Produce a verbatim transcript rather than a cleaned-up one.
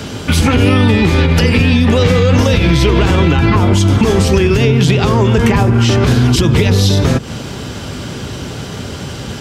They were lazy around the house, mostly lazy on the couch. So guess